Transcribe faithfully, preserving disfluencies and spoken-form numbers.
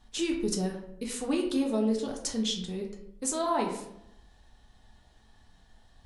Jupiter, if we give a little attention to it, is alive.